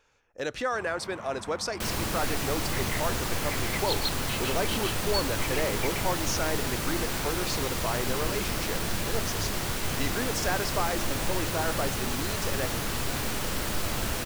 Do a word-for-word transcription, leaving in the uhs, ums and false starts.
In a P R announcement on its website, C D Projekt notes in part that the company, quote, would like to inform that today both parties signed an agreement further solidifying their relationship. Ellipsis. The agreement satisfies and fully clarifies the needs and